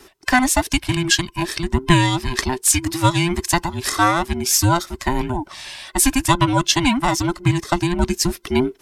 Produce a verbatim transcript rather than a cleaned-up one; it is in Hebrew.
כאן אספתי כלים של איך לדבר ואיך להציג דברים וקצת עריכה וניסוח וכאלו. עשיתי את זה במאות שנים ואז במקביל התחלתי ללמוד עיצוב פנים.